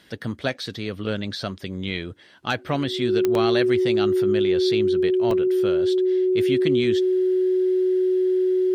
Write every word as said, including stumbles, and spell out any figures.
the complexity of learning something new. I promise you that while everything unfamiliar seems a bit odd at first, if you can use